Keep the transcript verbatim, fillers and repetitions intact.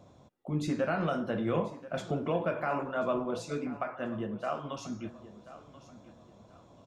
Considerant l'anterior, es conclou que cal una avaluació d'impacte ambiental no simplificada.